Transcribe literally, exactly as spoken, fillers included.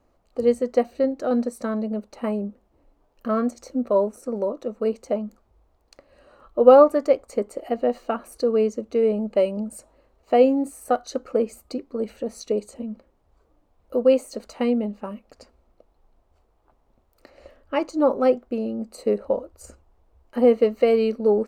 There is a different understanding of time, and it involves a lot of waiting. A world addicted to ever faster ways of doing things finds such a place deeply frustrating. A waste of time, in fact. I do not like being too hot. I have a very low